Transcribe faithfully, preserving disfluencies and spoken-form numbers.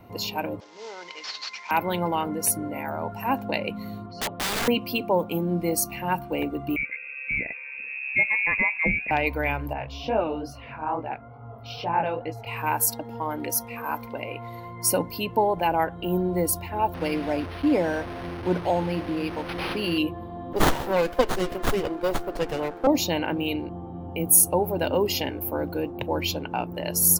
The shadow of the moon is just traveling along this narrow pathway. So only people in this pathway would be a diagram that shows how that shadow is cast upon this pathway. So people that are in this pathway right here would only be able to see really quickly complete in this particular portion. I mean, it's over the ocean for a good portion of this.